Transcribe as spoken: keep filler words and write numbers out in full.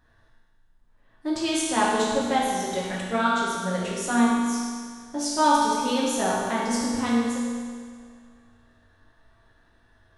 And he established professors of different branches of military science, as fast as he himself and his companions